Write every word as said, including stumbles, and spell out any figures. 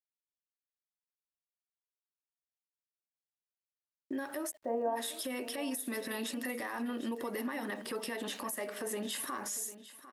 Não, eu sei, eu acho que é, que é isso mesmo, a gente entregar no, no poder maior, né? Porque o que a gente consegue fazer, a gente faz.